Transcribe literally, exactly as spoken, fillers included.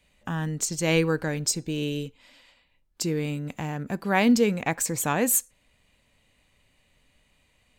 And today we're going to be doing um, a grounding exercise.